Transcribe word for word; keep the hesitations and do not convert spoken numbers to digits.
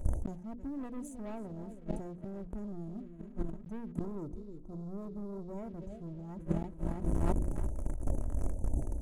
The happy little swallows gave their opinion. Do good, and we'll be aware that you laugh, laugh, laugh, laugh.